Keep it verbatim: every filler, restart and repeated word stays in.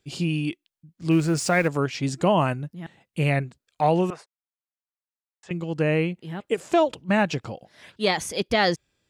he loses sight of her. She's gone. Yeah. And all of the single day, yep. It felt magical. Yes, it does.